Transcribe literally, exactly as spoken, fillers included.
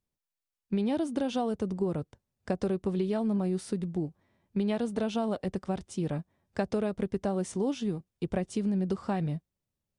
Меня раздражал этот город, который повлиял на мою судьбу. Меня раздражала эта квартира, которая пропиталась ложью и противными духами.